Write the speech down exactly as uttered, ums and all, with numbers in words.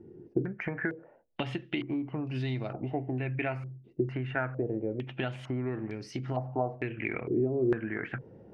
istedim. Çünkü basit bir eğitim düzeyi var. Bir şekilde biraz işte C Sharp veriliyor, bir biraz C veriliyor, C++ veriliyor, Java veriliyor. İşte